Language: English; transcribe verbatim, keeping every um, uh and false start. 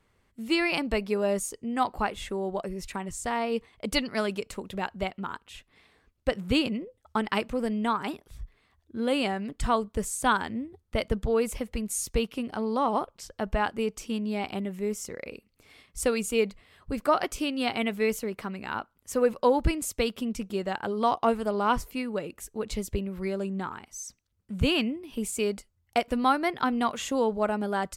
Very ambiguous, not quite sure what he was trying to say. It didn't really get talked about that much. But then, on April the ninth, Liam told The Sun that the boys have been speaking a lot about their ten-year anniversary. So he said, we've got a ten-year anniversary coming up, so we've all been speaking together a lot over the last few weeks, which has been really nice. Then he said, at the moment, I'm not sure what I'm allowed